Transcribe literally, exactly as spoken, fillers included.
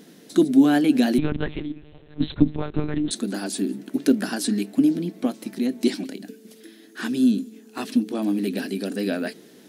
उसको बुवाले गाली गर्दाखेरि उसको बुवाको अगाडि उसको दाजु उक्त दाजुले कुनै पनि प्रतिक्रिया देखाउँदैनन्। हामी आफ्नो बुवा मम्मीले गाली गर्दै गर्दा